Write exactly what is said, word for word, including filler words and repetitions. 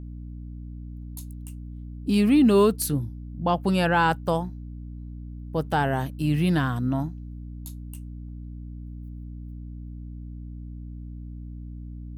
iri na otu gbakwunyere atọ pụtara iri na anọ.